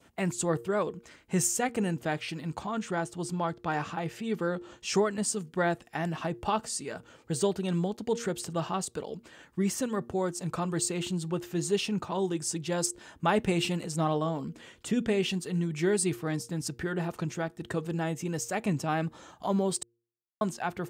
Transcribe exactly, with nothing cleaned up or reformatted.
and sore throat. His second infection, in contrast, was marked by a high fever, shortness of breath, and hypoxia, resulting in multiple trips to the hospital. Recent reports and conversations with physician colleagues suggest my patient is not alone. Two patients in New Jersey, for instance, appear to have contracted COVID nineteen a second time almost months after